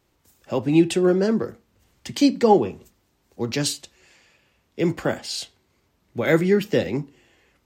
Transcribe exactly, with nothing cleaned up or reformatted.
helping you to remember, to keep going, or just impress. Whatever your thing,